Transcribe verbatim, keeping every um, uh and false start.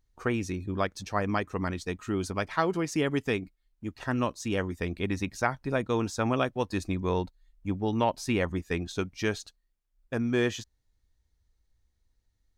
crazy who like to try and micromanage their crews of like, how do I see everything? You cannot see everything. It is exactly like going somewhere like Walt Disney World. You will not see everything. So just immerse